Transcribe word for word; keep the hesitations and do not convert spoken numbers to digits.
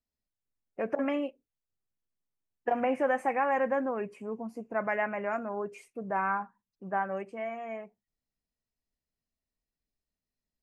Eu também, também sou dessa galera da noite, viu? Consigo trabalhar melhor à noite, estudar. Estudar à noite é.